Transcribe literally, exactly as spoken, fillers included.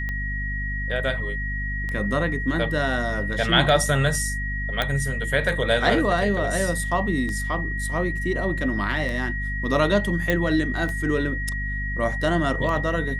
يا لهوي. كانت درجة طب مادة كان معاك غشيمة. اصلا ناس، كان معاك ناس من دفعتك ولا هي ايوه درجتك انت ايوه ايوه، بس؟ صحابي صحابي صحابي كتير قوي كانوا معايا يعني، ودرجاتهم حلوه، اللي مقفل واللي رحت انا مرقوع درجه